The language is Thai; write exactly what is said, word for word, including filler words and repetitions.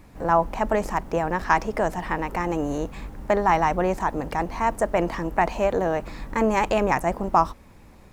เราแค่บริษัทเดียวนะคะที่เกิดสถานการณ์อย่างนี้เป็นหลายๆบริษัทเหมือนกันแทบจะเป็นทั้งประเทศเลยอันนี้เอมอยากให้คุณปอ